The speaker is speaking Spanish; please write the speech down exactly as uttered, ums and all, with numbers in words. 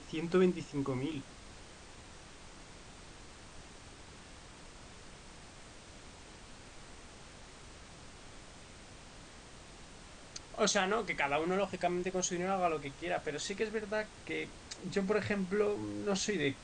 ciento veinticinco mil. O sea, no, que cada uno lógicamente con su dinero haga lo que quiera, pero sí que es verdad que yo, por ejemplo, no soy de